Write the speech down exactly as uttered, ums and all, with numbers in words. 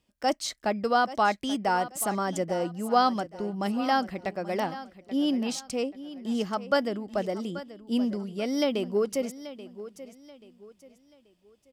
ಕಚ್ ಕಡ್ವಾ ಪಾಟೀದಾರ್ ಸಮಾಜದ ಯುವ ಮತ್ತು ಮಹಿಳಾ ಘಟಕಗಳ ಈ ನಿಷ್ಠೆ ಈ ಹಬ್ಬದ ರೂಪದಲ್ಲಿ ಇಂದು ಎಲ್ಲೆಡೆ ಗೋಚರಿಸುತ್ತಿದೆ.